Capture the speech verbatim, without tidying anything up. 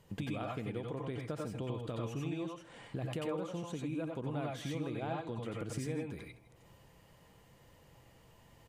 motiva generó protestas en todo Estados Unidos, las que ahora son seguidas por una acción legal contra el presidente.